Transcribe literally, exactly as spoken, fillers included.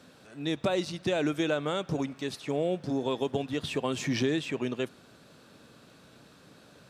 N'ayez pas hésité à lever la main pour une question, pour rebondir sur un sujet, sur une réflexion.